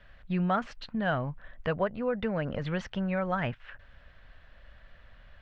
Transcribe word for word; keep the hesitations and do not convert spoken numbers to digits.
You must know that what you are doing is risking your life.